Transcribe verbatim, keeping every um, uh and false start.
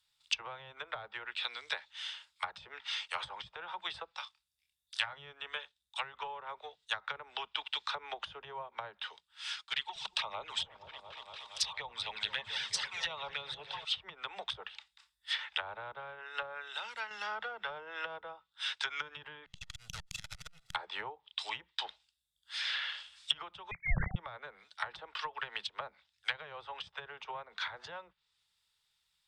주방에 있는 라디오를 켰는데 마침 여성시대를 하고 있었다. 양희은님의 걸걸하고 약간은 무뚝뚝한 목소리와 말투, 그리고 호탕한 웃음, 서경성님의 상냥하면서도 힘있는 목소리. 라라랄랄라랄라라랄라라 듣는 이를 라디오 도입부. 이것저것 많은 알찬 프로그램이지만 내가 여성시대를 좋아하는 가장